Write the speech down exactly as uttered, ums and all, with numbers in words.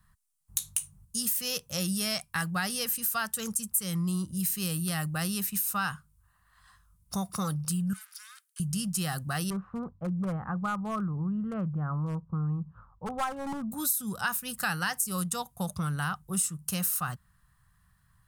Ife ẹ̀yẹ àgbáyé FIFA twenty ten ní ife ẹ̀yẹ àgbáyé FIFA kọkàndínlógún ìdíje àgbáyé fún ẹgbẹ́ agbábọ́ọ̀lù orílẹ̀-èdè àwọn ọkùnrin. Ó wáyé ní Gúúsù Áfíríkà láti ọjọ́ kọkànlá oṣù kẹfà